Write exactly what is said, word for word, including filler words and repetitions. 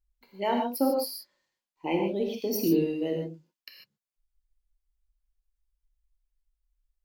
Herzogs Heinrich des Löwen.